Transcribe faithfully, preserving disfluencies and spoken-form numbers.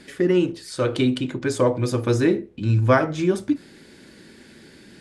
diferente. Só que aí o que, que o pessoal começou a fazer? Invadir hospital.